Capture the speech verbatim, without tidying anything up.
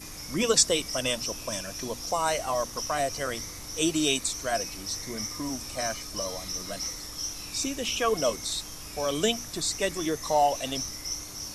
real estate financial planner to apply our proprietary eighty-eight strategies to improve cash flow on your rentals. See the show notes for a link to schedule your call and